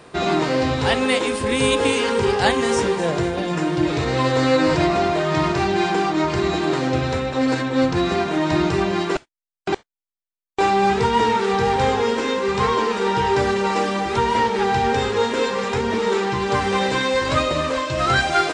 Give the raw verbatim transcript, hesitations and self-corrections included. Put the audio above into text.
أنا إفريقي أنا سوداني